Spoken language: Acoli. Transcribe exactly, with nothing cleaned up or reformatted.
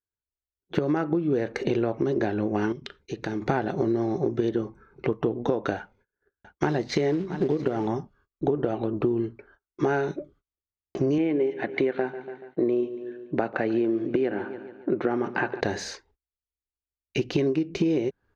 Jo ma guywek i lok me galo wang i Kampala onongo obedo lutuk koga ma lacen gudongo gudoko dul ma ngene atika ni Bakayim Bira, drama actors. I kingi tye